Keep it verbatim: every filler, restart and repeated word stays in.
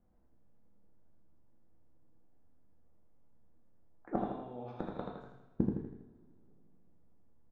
哦，